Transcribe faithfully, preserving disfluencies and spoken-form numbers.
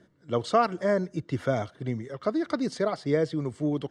لو صار الآن اتفاق، القضية قضية صراع سياسي ونفوذ